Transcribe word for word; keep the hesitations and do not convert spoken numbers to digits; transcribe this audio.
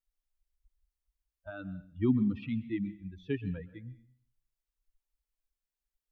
and human-machine teaming in decision-making,